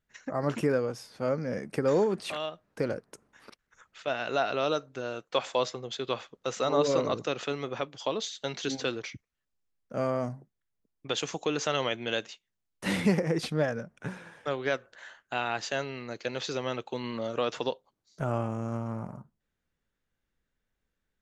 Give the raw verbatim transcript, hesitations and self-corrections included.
عمل كده بس فاهم يعني كده اهو تشك، اه. طلعت. فلا الولد تحفة أصلا، تمثيله تحفة. بس أنا أصلا هو أكتر فيلم بحبه خالص قول. انترستيلر. اه. بشوفه كل سنة يوم عيد ميلادي. اشمعنى؟ لا بجد. آه، عشان كان نفسي زمان أكون رائد فضاء. اه.